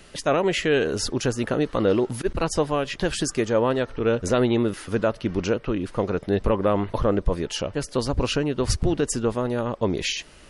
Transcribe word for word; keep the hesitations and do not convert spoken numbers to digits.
Staramy się z uczestnikami panelu wypracować te wszystkie działania, które zamienimy w wydatki budżetu i w konkretny program ochrony powietrza. Jest to zaproszenie do współdecydowania o mieście.